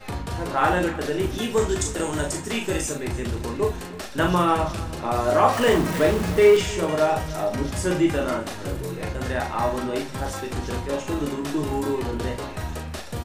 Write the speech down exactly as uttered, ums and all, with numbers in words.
ಕಾಲಘಟ್ಟದಲ್ಲಿ ಈ ಒಂದು ಚಿತ್ರವನ್ನು ಚಿತ್ರೀಕರಿಸಬೇಕೆಂದುಕೊಂಡು ನಮ್ಮ ರಾಕ್ಲೈನ್ ವೆಂಕಟೇಶ್ ಅವರ ಮುತ್ಸದ್ದಿತನ ಅಂತ ಹೇಳ್ಬೋದು. ಯಾಕಂದರೆ ಆ ಒಂದು ಐತಿಹಾಸಿಕ ಚಿತ್ರಕ್ಕೆ ಅಷ್ಟೊಂದು ದುಡ್ಡು ಹೂಡುವುದಂದರೆ